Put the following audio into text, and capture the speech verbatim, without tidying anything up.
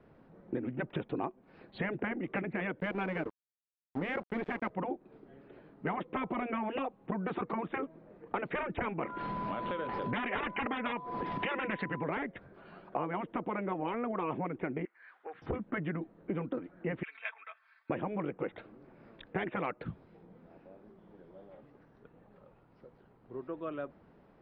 నేను విజ్ఞప్తి చేస్తున్నా. సేమ్ టైం ఇక్కడి నుంచి అయ్యా పేరు నాని గారు మీరు పిలిచేటప్పుడు వ్యవస్థాపరంగా ఉన్న producer council and film chamber they are elected by the government people right. ఆ వ్యవస్థాపరంగా వాళ్ళని కూడా ఆహ్వానించండి. ఓ ఫుల్ పెజ్డ్ ఇది ఉంటుంది, ఏ ఫీలింగ్ లేకుండా. My humble request. Thanks a lot. Protocol